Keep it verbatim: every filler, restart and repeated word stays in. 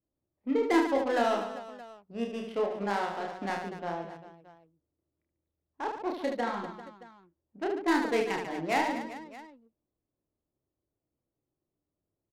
Ne tapokla, yiditsok na kas nakibay. Apo sedang, bertandre katanya.